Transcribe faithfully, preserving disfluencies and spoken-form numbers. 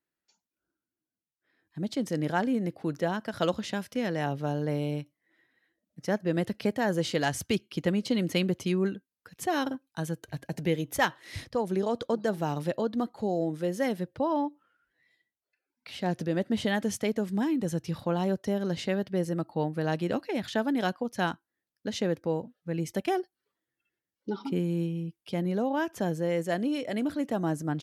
האמת שזה נראה לי נקודה, ככה לא חשבתי עליה, אבל את יודעת, באמת הקטע הזה של להספיק, כי תמיד שנמצאים בטיול קצר, אז את, את, את בריצה. טוב, לראות עוד דבר ועוד מקום וזה, ופה, כשאת באמת משנה את ה-state of mind, אז את יכולה יותר לשבת באיזה מקום, ולהגיד, אוקיי, עכשיו אני רק רוצה לשבת פה ולהסתכל. נכון. כי, כי אני לא רצה, זה, זה אני, אני מחליטה מה הזמן